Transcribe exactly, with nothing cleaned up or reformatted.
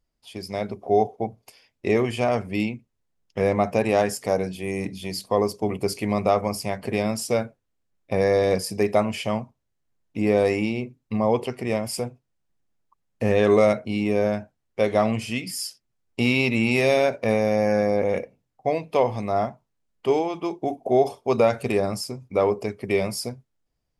né, do corpo. Eu já vi é, materiais, cara, de, de escolas públicas que mandavam assim a criança é, se deitar no chão e aí uma outra criança ela ia pegar um giz e iria é, contornar todo o corpo da criança, da outra criança